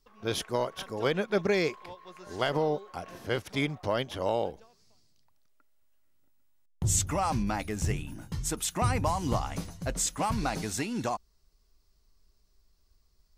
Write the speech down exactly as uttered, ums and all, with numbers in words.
The Scots go in at the break, level at fifteen points all. Scrum Magazine. Subscribe online at scrum magazine dot com.